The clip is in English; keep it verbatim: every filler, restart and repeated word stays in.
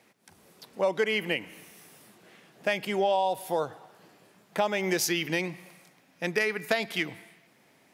Well, good evening. Thank you all for coming this evening. And David, thank you